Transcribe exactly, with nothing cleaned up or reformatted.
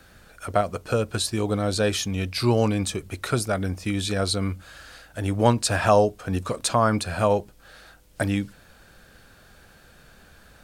about the purpose of the organisation. You're drawn into it because of that enthusiasm, and you want to help, and you've got time to help, and you